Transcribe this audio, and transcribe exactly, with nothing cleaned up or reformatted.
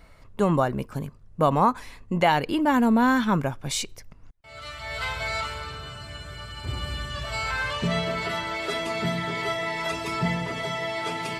دنبال میکنیم. با ما در این برنامه همراه باشید.